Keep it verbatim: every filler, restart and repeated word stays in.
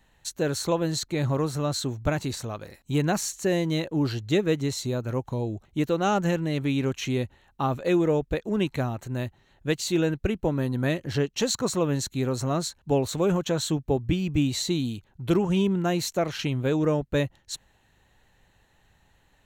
slovenského rozhlasu v Bratislave. Je na scéne už deväťdesiat rokov. Je to nádherné výročie a v Európe unikátne, veď si len pripomeňme, že Československý rozhlas bol svojho času po bé bé cé druhým najstarším v Európe.